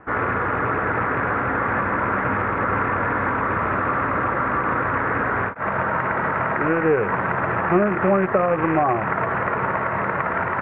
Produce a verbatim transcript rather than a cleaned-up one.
It is one hundred twenty thousand miles.